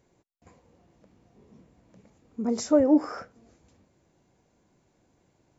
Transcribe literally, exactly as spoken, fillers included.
большой ух